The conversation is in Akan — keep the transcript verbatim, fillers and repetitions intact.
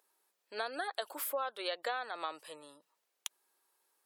Nana Akufo-Addo yɛ Ghana mampanin.